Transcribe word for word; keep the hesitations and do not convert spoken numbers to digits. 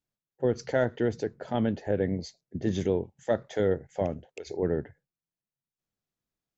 For its characteristic comment headings, a digital Fraktur font was ordered.